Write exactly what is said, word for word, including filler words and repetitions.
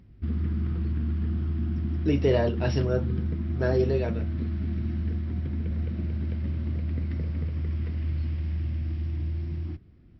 Literal, a ese man nadie le gana.